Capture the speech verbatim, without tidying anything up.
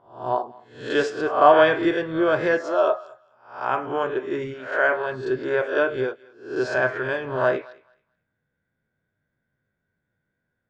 Uh, just if I am giving you a heads up, I'm going to be traveling to D F W this afternoon late.